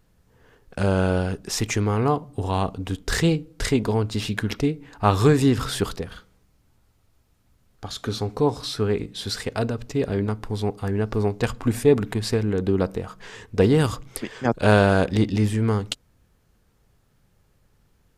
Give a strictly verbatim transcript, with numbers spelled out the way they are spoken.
euh, cet humain-là aura de très très grandes difficultés à revivre sur Terre. Parce que son corps serait, se serait adapté à une, apesant, à une apesanteur plus faible que celle de la Terre. D'ailleurs, euh, les, les humains